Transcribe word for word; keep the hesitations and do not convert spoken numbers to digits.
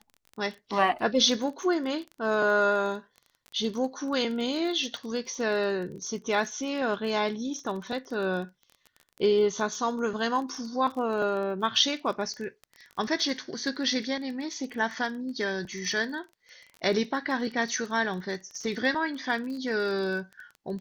Ouais. Ouais. Ah ben, j'ai beaucoup aimé. euh, j'ai beaucoup aimé. J'ai trouvé que ça- c'était assez euh, réaliste en fait. euh, et ça semble vraiment pouvoir euh, marcher quoi. Parce que en fait, j'ai trou- ce que j'ai bien aimé, c'est que la famille euh, du jeune, elle est pas caricaturale en fait. C'est vraiment une famille. euh, on